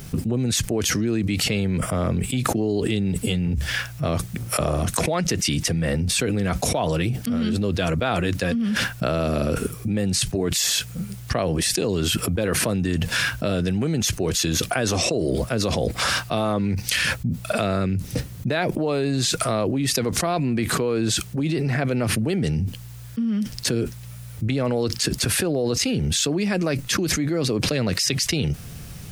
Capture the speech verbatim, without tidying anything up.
women's sports really became um, equal in in uh, uh, quantity to men, certainly not quality. Mm-hmm. Uh, there's no doubt about it that mm-hmm. uh, men's sports probably still is better funded uh, than women's sports is as a whole. As a whole, um, um, that was uh, we used to have a problem because we didn't have enough women mm-hmm. to be on all to, to fill all the teams. So we had like two or three girls that would play on like six teams.